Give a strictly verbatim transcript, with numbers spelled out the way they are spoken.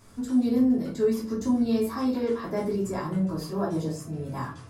총리는 조이스 부총리의 사의를 받아들이지 않은 것으로 알려졌습니다.